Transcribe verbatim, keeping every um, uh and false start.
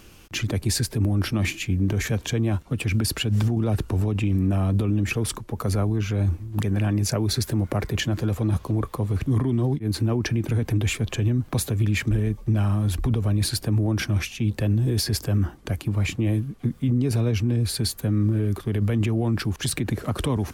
czyli taki system łączności. Doświadczenia chociażby sprzed dwóch lat powodzi na Dolnym Śląsku pokazały, że generalnie cały system oparty czy na telefonach komórkowych runął, więc nauczeni trochę tym doświadczeniem postawiliśmy na zbudowanie systemu łączności i ten system taki właśnie niezależny system, który będzie łączył wszystkich tych aktorów